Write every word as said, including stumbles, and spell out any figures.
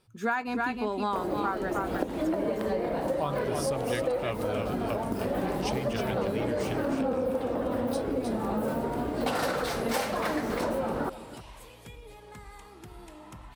dragging, dragging people, people along, along progress on the subject of the, of the changes in the leadership.